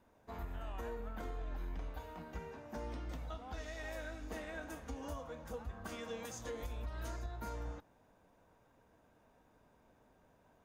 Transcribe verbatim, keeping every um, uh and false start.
A man and a woman come together straight.